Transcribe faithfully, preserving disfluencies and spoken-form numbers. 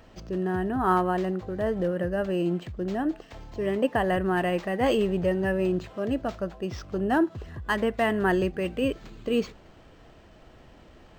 వేస్తున్నాను. ఆవాలను కూడా దోరగా వేయించుకుందాం. చూడండి కలర్ మారాయి కదా, ఈ విధంగా వేయించుకొని పక్కకు తీసుకుందాం. అదే ప్యాన్ మళ్ళీ పెట్టి త్రీ